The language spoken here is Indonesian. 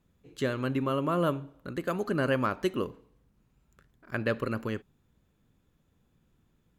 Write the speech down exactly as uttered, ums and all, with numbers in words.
Jangan mandi malam-malam, nanti kamu kena rematik loh. Anda pernah punya